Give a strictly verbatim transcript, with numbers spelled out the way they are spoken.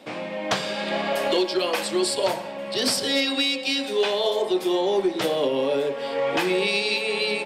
No drums, real soft. Just say we give you all the glory, Lord. We